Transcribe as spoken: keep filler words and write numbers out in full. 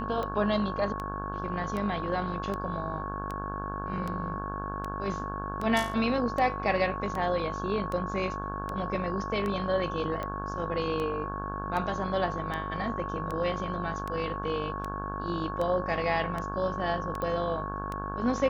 Bueno, en mi caso el gimnasio me ayuda mucho como, mm, pues, bueno, a mí me gusta cargar pesado y así, entonces como que me gusta ir viendo de que la- sobre, van pasando las semanas, de que me voy haciendo más fuerte y puedo cargar más cosas o puedo, pues no sé,